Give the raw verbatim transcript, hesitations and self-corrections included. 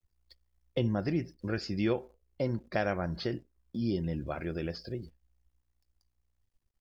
En Madrid residió en Carabanchel y en el barrio de La Estrella.